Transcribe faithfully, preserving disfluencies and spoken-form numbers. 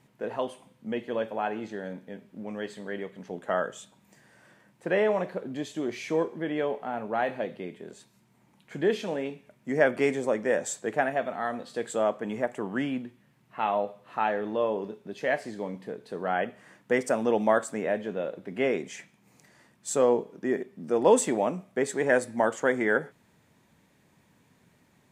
that helps make your life a lot easier in, in, when racing radio-controlled cars. Today I want to just do a short video on ride height gauges. Traditionally, you have gauges like this. They kind of have an arm that sticks up, and you have to read how high or low the, the chassis is going to, to ride based on little marks on the edge of the, the gauge. So the, the Losi one basically has marks right here.